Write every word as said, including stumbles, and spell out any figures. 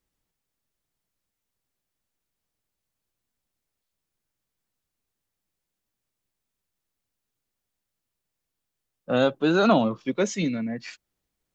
É, pois é, não, eu fico assim, né?